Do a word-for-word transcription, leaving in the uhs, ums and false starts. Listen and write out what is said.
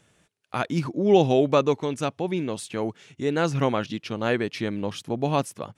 A ich úlohou, ba dokonca povinnosťou je nazhromaždiť čo najväčšie množstvo bohatstva.